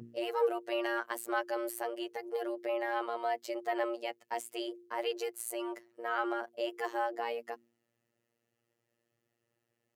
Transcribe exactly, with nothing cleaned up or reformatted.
एवं रूपेण अस्माकं संगीतज्ञरूपेण मम चिन्तनं यत् अस्ति अरिजित् सिंह नाम एकः गायकः